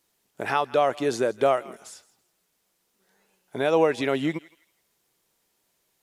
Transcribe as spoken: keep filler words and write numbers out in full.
And how dark is that darkness? In other words, you know, you can